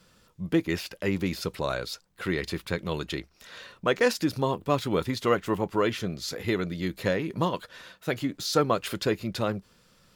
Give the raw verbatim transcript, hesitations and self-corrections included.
Biggest A V suppliers, Creative Technology. My guest is Mark Butterworth. He's Director of Operations here in the U K. Mark, thank you so much for taking time.